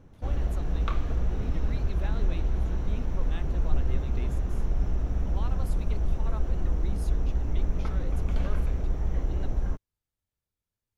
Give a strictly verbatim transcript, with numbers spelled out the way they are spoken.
point at something, we need to reevaluate if we're being proactive on a daily basis. A lot of us, we get caught up in the research and making sure it's perfect. In the